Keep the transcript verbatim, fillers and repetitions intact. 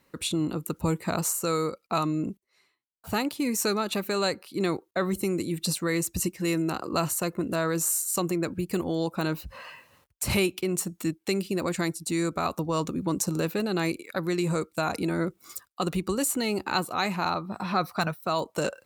description of the podcast. So um, thank you so much. I feel like, you know, everything that you've just raised, particularly in that last segment there, is something that we can all kind of take into the thinking that we're trying to do about the world that we want to live in. And I, I really hope that, you know, other people listening, as I have, have kind of felt that